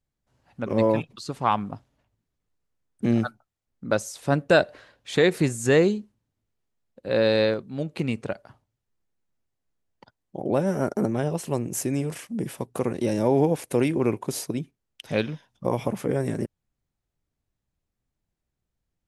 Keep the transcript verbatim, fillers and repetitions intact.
احنا بنتكلم اه. بصفة عامة. امم. بس فانت شايف ازاي آه، ممكن يترقى؟ والله انا معايا اصلا سينيور بيفكر، يعني هو هو في طريقه للقصة دي. حلو. هو حرفيا يعني